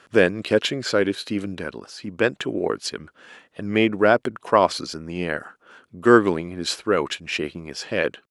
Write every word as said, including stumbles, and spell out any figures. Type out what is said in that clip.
Then, catching sight of Stephen Dedalus, he bent towards him and made rapid crosses in the air, gurgling in his throat and shaking his head.